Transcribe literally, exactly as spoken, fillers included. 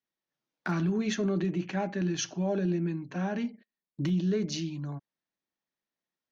A lui sono dedicate le scuole elementari di Legino.